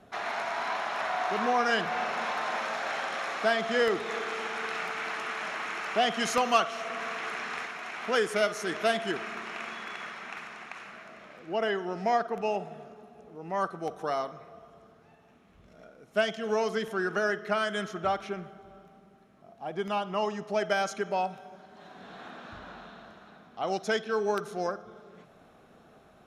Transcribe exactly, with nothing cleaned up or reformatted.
Good morning. Thank you. Thank you so much. Please have a seat. Thank you. What a remarkable, remarkable crowd. Uh, thank you, Rosie, for your very kind introduction. Uh, I did not know you play basketball. I will take your word for it.